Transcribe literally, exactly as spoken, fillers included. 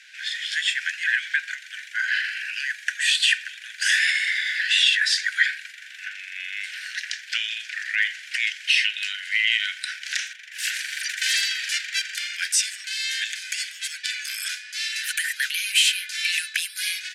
Зачем они любят друг друга? Ну и пусть будут счастливы. Добрый ты человек. По мотивам любимого кино. Вдохновляющее любимое